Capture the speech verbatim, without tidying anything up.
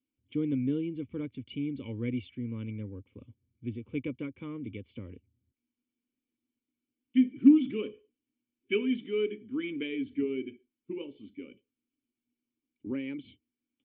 Join the millions of productive teams already streamlining their workflow. Visit ClickUp dot com to get started. Dude, who's good? Philly's good. Green Bay's good. Who else is good? Rams.